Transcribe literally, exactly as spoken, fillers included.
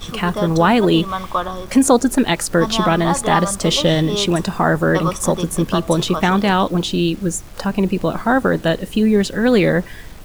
Catherine Wiley consulted some experts. She brought in a statistician. She went to Harvard and consulted some people. And she found out when she was talking to people at Harvard that a few years earlier,